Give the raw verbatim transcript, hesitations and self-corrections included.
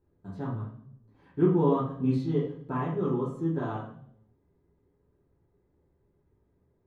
想象吗？如果你是白俄罗斯的